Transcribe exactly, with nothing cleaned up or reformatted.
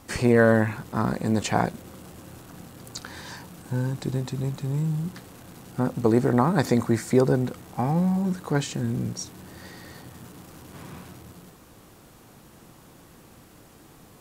here uh, in the chat. Uh, uh, believe it or not, I think we fielded all the questions.